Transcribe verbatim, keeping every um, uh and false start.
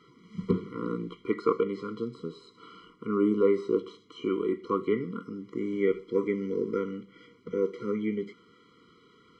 and picks up any sentences and relays it to a plugin, and the uh, plugin will then uh, tell Unity